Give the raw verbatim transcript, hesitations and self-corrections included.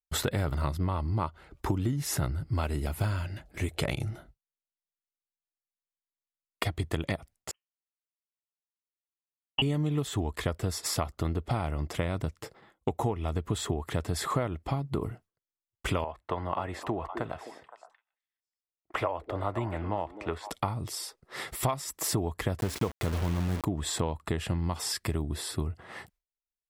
måste även hans mamma, polisen Maria Wern, rycka in. Kapitel ett. Emil och Sokrates satt under päronträdet och kollade på Sokrates sköldpaddor, Platon och Aristoteles. Platon hade ingen matlust alls, fast Sokrates lockade honom med godsaker som maskrosor,